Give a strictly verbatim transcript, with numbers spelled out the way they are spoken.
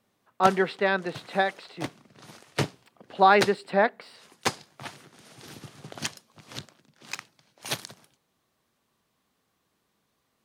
understand this text, to apply this text.